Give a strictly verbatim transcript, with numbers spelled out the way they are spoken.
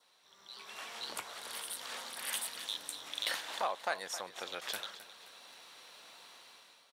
O, tanie są te rzeczy.